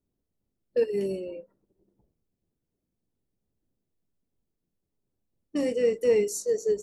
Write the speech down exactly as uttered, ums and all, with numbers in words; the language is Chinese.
对对对对，是是